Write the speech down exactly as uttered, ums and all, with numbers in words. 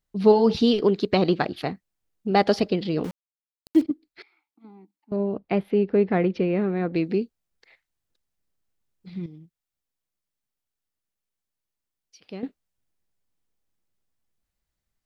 वो ही उनकी पहली वाइफ है, मैं तो सेकेंडरी हूँ। हम्म, तो ऐसी ही कोई गाड़ी चाहिए हमें अभी भी। हम्म। ठीक है।